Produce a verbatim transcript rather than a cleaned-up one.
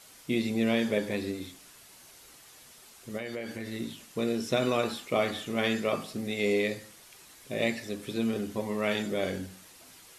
using the rainbow passage. The rainbow passage, when the sunlight strikes raindrops in the air, they act as a prism and form a rainbow.